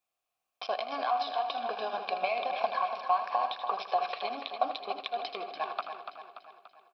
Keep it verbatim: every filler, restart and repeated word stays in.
Zur Innenausstattung gehören Gemälde von Hans Marquardt, Gustav Klimt und Viktor Tilgner.